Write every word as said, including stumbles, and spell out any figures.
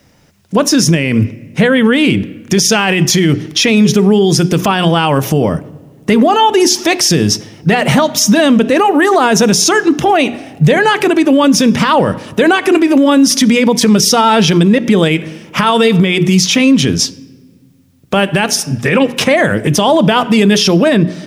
what's his name? Harry Reid decided to change the rules at the final hour for. They want all these fixes that helps them, but they don't realize at a certain point, they're not going to be the ones in power. They're not going to be the ones to be able to massage and manipulate how they've made these changes. But that's, they don't care. It's all about the initial win.